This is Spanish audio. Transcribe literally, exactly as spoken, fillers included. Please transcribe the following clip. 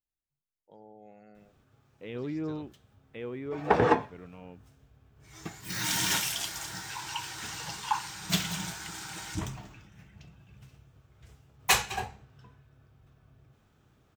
O... He oído, he oído el nombre, pero no.